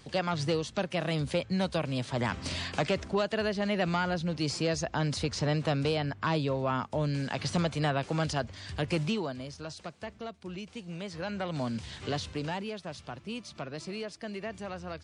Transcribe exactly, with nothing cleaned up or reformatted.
Invoquem els déus perquè Renfe no torni a fallar. Aquest quatre de gener de males notícies ens fixarem també en Iowa, on aquesta matinada ha començat el que diuen és l'espectacle polític més gran del món, les primàries dels partits per decidir els candidats a les eleccions.